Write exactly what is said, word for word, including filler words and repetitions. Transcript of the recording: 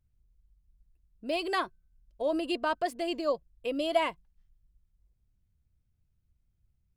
मेघना, ओह् मिगी बापस देई देओ। एह् मेरा ऐ!